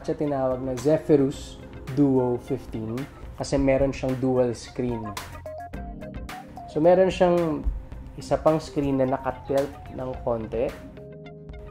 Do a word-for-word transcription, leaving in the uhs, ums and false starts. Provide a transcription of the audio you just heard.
Siya tinawag na Zephyrus Duo fifteen kasi meron siyang dual screen. So meron siyang isa pang screen na nakatilt ng konti.